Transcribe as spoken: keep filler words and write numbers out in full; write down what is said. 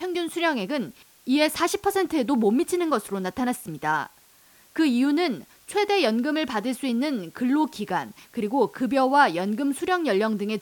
평균 수령액은 이에 사십 퍼센트에도 못 미치는 것으로 나타났습니다. 그 이유는 최대 연금을 받을 수 있는 근로기간, 그리고 급여와 연금 수령 연령 등의